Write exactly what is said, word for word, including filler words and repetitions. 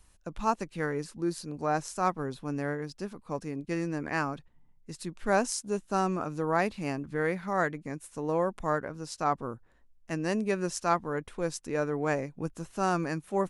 apothecaries loosen glass stoppers when there is difficulty in getting them out is to press the thumb of the right hand very hard against the lower part of the stopper, and then give the stopper a twist the other way with the thumb and forefinger.